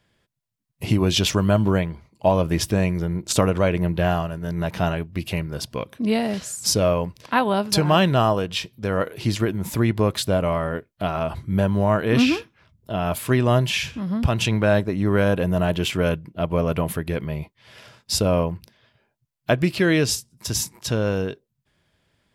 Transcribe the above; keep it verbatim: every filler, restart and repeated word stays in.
he was just remembering all of these things and started writing them down, and then that kind of became this book. Yes. So I love that. To my knowledge, there are, he's written three books that are uh, memoir-ish. Mm-hmm. Uh, Free Lunch, mm-hmm. Punching Bag that you read, and then I just read Abuela, Don't Forget Me. So I'd be curious to to